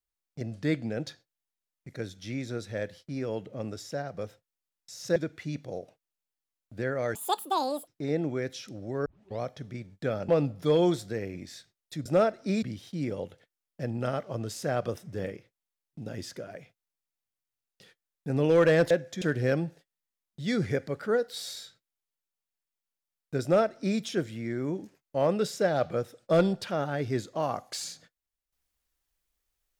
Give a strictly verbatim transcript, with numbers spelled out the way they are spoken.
indignant because Jesus had healed on the Sabbath, said to the people, there are six days in which work ought to be done. On those days, to not eat, be healed, and not on the Sabbath day. Nice guy. And the Lord answered him, you hypocrites! Does not each of you on the Sabbath untie his ox